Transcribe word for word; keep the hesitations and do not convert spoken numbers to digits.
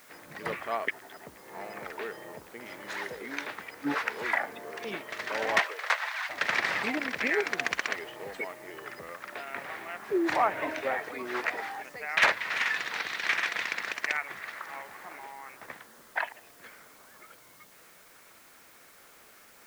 He's up top. I don't know where. I think he's with you. Hey. Oh, I He didn't kill me. Nigga stole my heal, bro. Why is that for you? Got him. Oh, come on.